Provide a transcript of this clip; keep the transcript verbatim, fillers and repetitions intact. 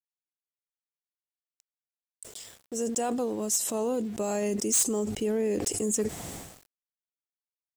The double was followed by a dismal period in the